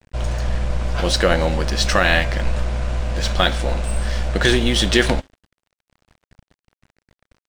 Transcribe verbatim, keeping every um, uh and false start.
what's going on with this track and this platform, because it used a different